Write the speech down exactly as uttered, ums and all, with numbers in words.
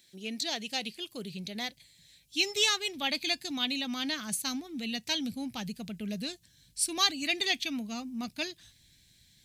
என்று அதிகாரிகள் கூறுகின்றனர். இந்தியாவின் வடகிழக்கு மாநிலமான அசாமும் வெள்ளத்தால் மிகவும் பாதிக்கப்பட்டுள்ளது. சுமார் இரண்டு லட்சம் மக்கள்